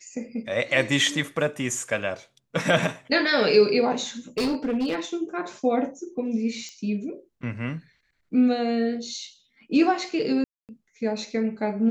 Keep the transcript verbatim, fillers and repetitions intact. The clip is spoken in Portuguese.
É, é digestivo para ti, se calhar. Não, não, eu, eu acho, eu para mim acho um bocado forte como digestivo, Uhum. mas eu acho que, eu, que acho que é um bocado